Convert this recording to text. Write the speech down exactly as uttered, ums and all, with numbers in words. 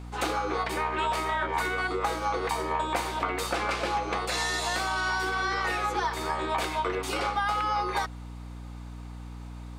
Keep on.